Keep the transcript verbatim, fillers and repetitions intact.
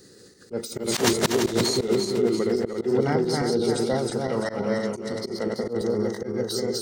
L'extracció de processos del tribunal s'ha d'ajustar al que preveu la legislació de l'accés